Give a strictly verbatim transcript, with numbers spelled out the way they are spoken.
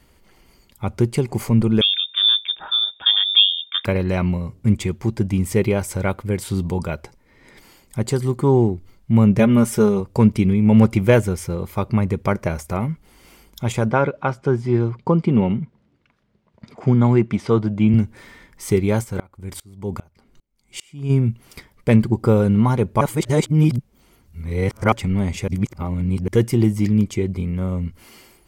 Atât cel cu fondurile care le-am început din seria Sărac versus Bogat. Acest lucru mă îndeamnă să continui, mă motivează să fac mai departe asta. Așadar, astăzi continuăm cu un nou episod din seria Sărac versus Bogat. Și pentru că în mare parte tracem noi așa activitățile zilnice din